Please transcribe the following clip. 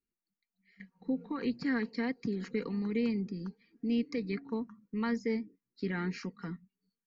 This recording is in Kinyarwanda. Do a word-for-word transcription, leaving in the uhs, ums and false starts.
kuko icyaha cyatijwe umurindi n itegeko maze kiranshuka